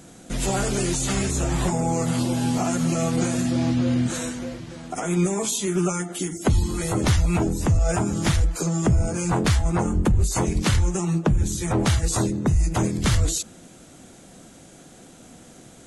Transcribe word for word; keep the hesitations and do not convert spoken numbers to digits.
Violation's a whore, I love it. I know she like it falling on the fire like Aladdin on a pussy. Told I'm pissing why she did it, 'cause